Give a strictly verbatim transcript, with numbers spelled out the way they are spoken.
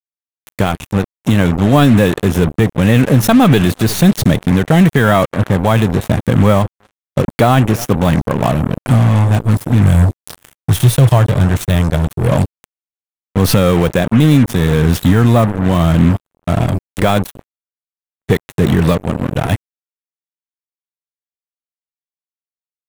gosh, you know, the one that is a big one, and, and some of it is just sense making. They're trying to figure out, okay, why did this happen? Well, God gets the blame for a lot of it. Oh, that was, you know, it's just so hard to understand God's will. Well, so what that means is your loved one, uh, God's picked that your loved one will die.